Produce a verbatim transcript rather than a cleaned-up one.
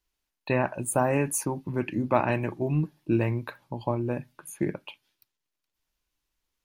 Der Seilzug wird über eine Umlenkrolle geführt.